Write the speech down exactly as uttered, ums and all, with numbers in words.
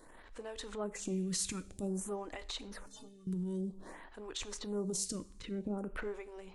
The note of luxury was struck by the thorn etchings on the wall, and which Mister Milburgh stopped to regard approvingly.